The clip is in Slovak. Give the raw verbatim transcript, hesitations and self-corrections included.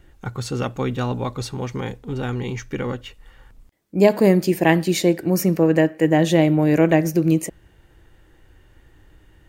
ako sa zapojiť alebo ako sa môžeme vzájomne inšpirovať. Ďakujem ti, František. Musím povedať teda, že aj môj rodák z Dubnice